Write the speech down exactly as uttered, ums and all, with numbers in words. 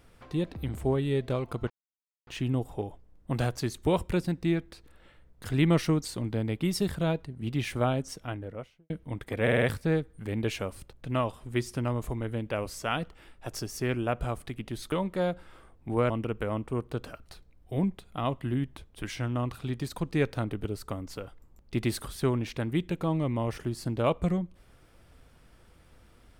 Die hat im Foyer Dal Cappuccino gekommen und hat sein Buch präsentiert, Klimaschutz und Energiesicherheit, wie die Schweiz eine rasche und gerechte Wende schafft. Danach, wie es der Name vom Event auch sagt, hat es eine sehr lebhafte Diskussion gegeben, wo er andere beantwortet hat. Und auch die Leute zwischeneinander ein bisschen diskutiert haben über das Ganze. Die Diskussion ist dann weitergegangen am anschliessenden Apero.